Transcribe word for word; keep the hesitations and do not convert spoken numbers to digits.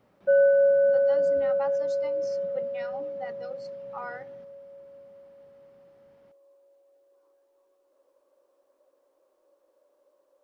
But those who know about such things would know that those are